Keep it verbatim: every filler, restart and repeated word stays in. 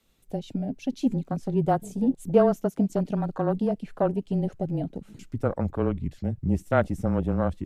Jesteśmy przeciwni konsolidacji z Białostockim Centrum Onkologii jakichkolwiek innych podmiotów. Szpital onkologiczny nie straci samodzielności